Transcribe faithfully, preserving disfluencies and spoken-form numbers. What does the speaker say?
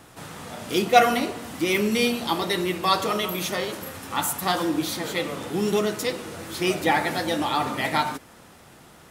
এই কারণে যে এমনি আমাদের নির্বাচনের বিষয়ে আস্থা এবং বিশ্বাসের গুণ ধরেছে সেই জায়গাটা যেন আর ব্যাঘাত